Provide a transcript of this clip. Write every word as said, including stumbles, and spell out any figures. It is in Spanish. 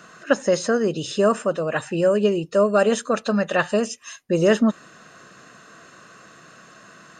En este proceso dirigió, fotografió y editó varios cortometrajes, vídeos musicales.